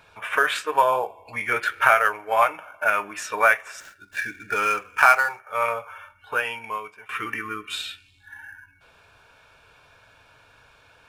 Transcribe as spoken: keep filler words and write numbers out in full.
First of all, we go to pattern one. Uh, we select to the pattern uh, playing mode in Fruity Loops.